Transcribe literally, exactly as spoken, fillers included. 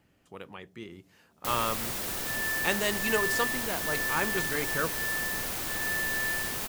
what it might be. Um, and then, you know, it's something that, like, I'm just very careful.